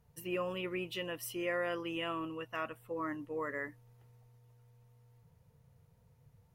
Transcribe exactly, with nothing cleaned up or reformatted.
It is the only region of Sierra Leone without a foreign border.